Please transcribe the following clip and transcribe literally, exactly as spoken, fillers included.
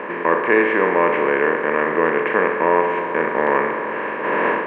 arpeggio modulator, and I'm going to turn it off and on.